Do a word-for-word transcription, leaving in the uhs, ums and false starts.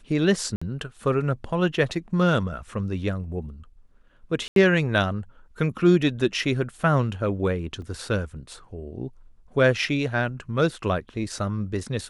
He listened for an apologetic murmur from the young woman, but hearing none, concluded that she had found her way to the servants' hall, where she had most likely some business